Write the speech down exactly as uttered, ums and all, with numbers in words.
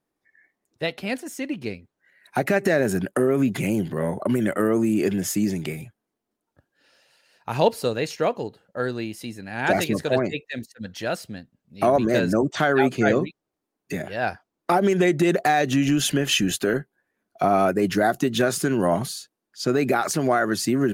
That Kansas City game. I got that as an early game, bro. I mean, the early in the season game. I hope so. They struggled early season. And I That's think it's going to take them some adjustment. Oh, man. No Tyreek Hill. Tyreek, yeah. Yeah. I mean, they did add Juju Smith-Schuster. Uh, they drafted Justin Ross. So they got some wide receivers